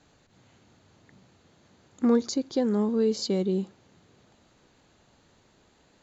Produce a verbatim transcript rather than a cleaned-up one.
мультики новые серии